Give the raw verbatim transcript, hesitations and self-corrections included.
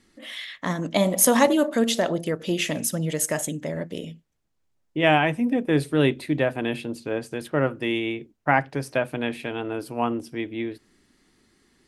Um, and so how do you approach that with your patients when you're discussing therapy? Yeah, I think that there's really two definitions to this. There's sort of the practice definition, and there's ones we've used